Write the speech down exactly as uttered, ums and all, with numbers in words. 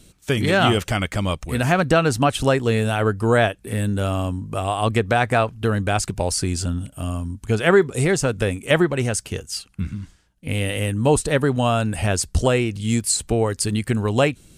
thing yeah. that you have kind of come up with. And I haven't done as much lately, and I regret. And um, I'll get back out during basketball season um, because every here's the thing: everybody has kids, mm-hmm. and, and most everyone has played youth sports, and you can relate